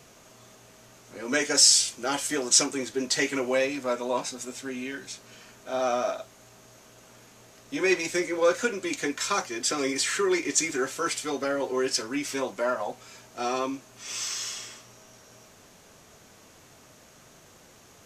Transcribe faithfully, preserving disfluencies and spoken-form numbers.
It'll make us not feel that something's been taken away by the loss of the three years. Uh, you may be thinking, well, it couldn't be concocted, so it's surely it's either a first fill barrel or it's a refilled barrel. Um,